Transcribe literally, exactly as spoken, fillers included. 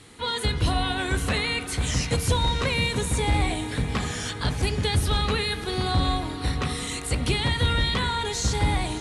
Wasn't perfect. You told me the same. I think that's why we belong together and unashamed.